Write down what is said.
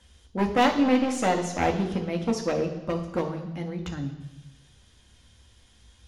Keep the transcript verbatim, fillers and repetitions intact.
With that you may be satisfied he can make his way, both going and returning.